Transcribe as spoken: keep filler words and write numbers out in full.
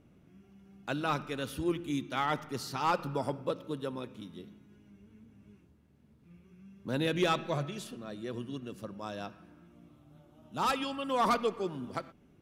अल्लाह के रसूल की इताअत के साथ मोहब्बत को जमा कीजिए। मैंने अभी आपको हदीस सुनाई है, हुजूर ने फरमाया ला युमिनु अहदुकुम